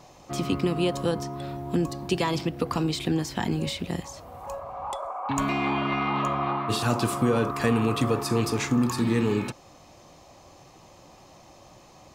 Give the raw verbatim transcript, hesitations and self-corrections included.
tief ignoriert wird und die gar nicht mitbekommen, wie schlimm das für einige Schüler ist. Ich hatte früher halt keine Motivation, zur Schule zu gehen und